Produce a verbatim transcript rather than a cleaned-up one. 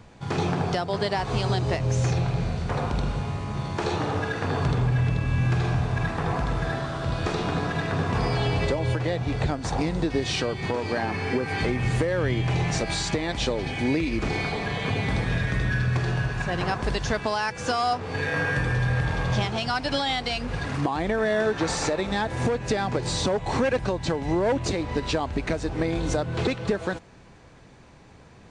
Doubled it at the Olympics. Don't forget, he comes into this short program with a very substantial lead. Setting up for the triple axel. Can't hang on to the landing. Minor error, just setting that foot down, but so critical to rotate the jump because it means a big difference.